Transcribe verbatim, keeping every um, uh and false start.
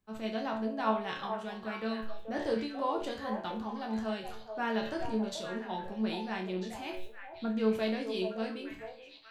Ở phe đối lập đứng đầu là ông Juan Guaido đã tự tuyên bố trở thành tổng thống lâm thời và lập tức nhận được sự ủng hộ của Mỹ và nhiều nước khác. Mặc dù phải đối diện với biến